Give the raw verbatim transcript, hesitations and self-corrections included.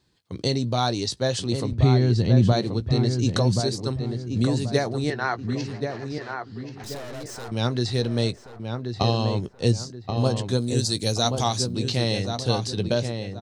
from anybody, especially anybody, from peers especially or anybody from within this ecosystem. Within this music ecosystem. that we in, I appreciate that we in. I appreciate that. Man, I'm just here to make, man, I'm just here to um, make as um, much good music as I possibly can to, to the best.